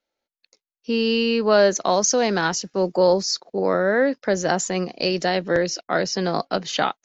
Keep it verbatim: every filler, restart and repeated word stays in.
He was also a masterful goal scorer, possessing a diverse arsenal of shots.